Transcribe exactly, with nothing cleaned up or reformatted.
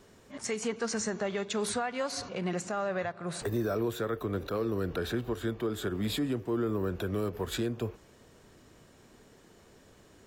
seiscientos sesenta y ocho usuarios en el estado de Veracruz. En Hidalgo se ha reconectado el noventa y seis por ciento del servicio y en Puebla el noventa y nueve por ciento.